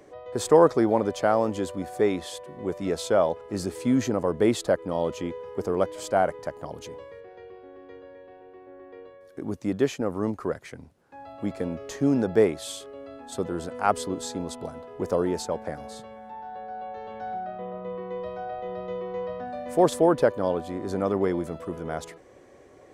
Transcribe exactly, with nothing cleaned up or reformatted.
Historically, one of the challenges we faced with E S L is the fusion of our base technology with our electrostatic technology. With the addition of room correction, we can tune the base so there's an absolute seamless blend with our E S L panels. Force forward technology is another way we've improved the master.